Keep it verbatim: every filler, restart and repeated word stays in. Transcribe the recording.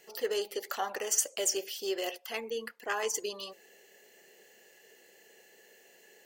cultivated Congress as if he were tending prize-winning